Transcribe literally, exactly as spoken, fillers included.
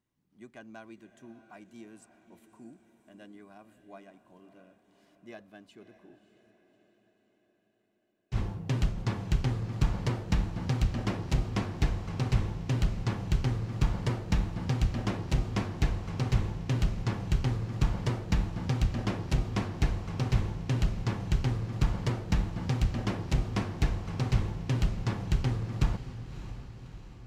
You can marry the two ideas of coup, and then you have why I called uh, the adventure the coup.